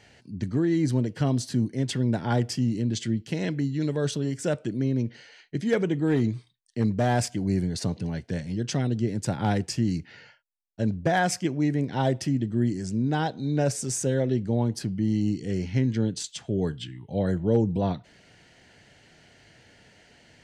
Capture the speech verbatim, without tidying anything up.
Degrees when it comes to entering the I T industry can be universally accepted, meaning if you have a degree in basket weaving or something like that, and you're trying to get into I T, a basket weaving I T degree is not necessarily going to be a hindrance towards you or a roadblock.